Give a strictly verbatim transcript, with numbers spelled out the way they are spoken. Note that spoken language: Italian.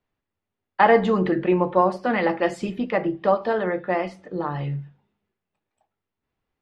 Ha raggiunto il primo posto nella classifica di Total Request Live.